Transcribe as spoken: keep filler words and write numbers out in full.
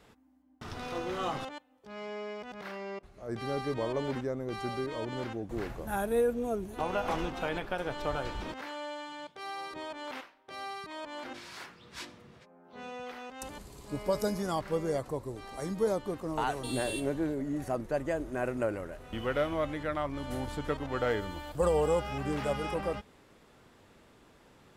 ഇതിനകത്ത് വെള്ളം കുടിക്കാനും വെച്ചിട്ട് അവിടെ നിന്ന് ഒരു പോക്ക് പോക്കാം. അവിടെ അന്ന് ചൈനക്കാർ കച്ചവടമായി. മുപ്പത്തഞ്ച് നാൽപ്പത് ഏക്കൊക്കെ വെക്കും, അമ്പത് ഏക്കർ വെക്കണം. നിങ്ങൾക്ക് ഈ സംസാരിക്കാൻ നേരം ഉണ്ടാവില്ല അവിടെ. ഇവിടെ എന്ന് പറഞ്ഞിട്ടാണ് അന്ന് ഗൂഡ്സിറ്റൊക്കെ ഇവിടെ ആയിരുന്നു. ഇവിടെ ഓരോ പൂടി അവർക്കൊക്കെ